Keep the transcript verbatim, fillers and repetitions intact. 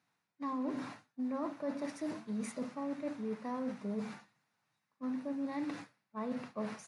Now, no projection is appointed without the concomitant right of